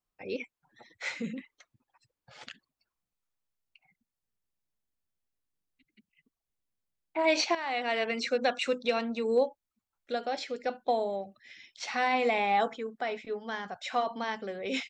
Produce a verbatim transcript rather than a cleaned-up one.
Aí.ใช่ใช่ค่ะจะเป็นชุดแบบชุดย้อนยุคแล้วก็ชุดกระโปรงใช่แล้วพริ้วไปพริ้วมาแบบชอบมากเลย